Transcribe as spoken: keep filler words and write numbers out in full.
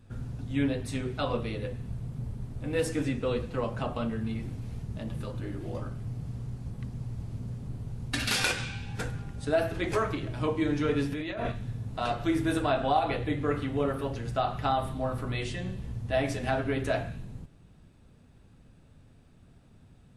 unit to elevate it. And this gives the ability to throw a cup underneath and to filter your water. So that's the Big Berkey. I hope you enjoyed this video. Uh, please visit my blog at big berkey water filters dot com for more information. Thanks and have a great day.